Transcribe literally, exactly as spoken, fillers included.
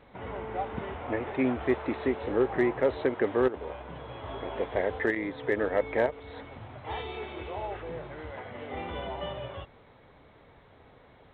nineteen fifty-six Mercury Custom Convertible with the factory spinner hubcaps.